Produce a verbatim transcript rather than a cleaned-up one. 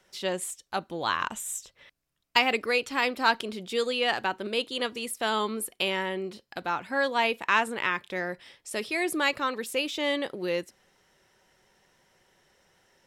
just a blast. I had a great time talking to Julia about the making of these films and about her life as an actor. So here's my conversation with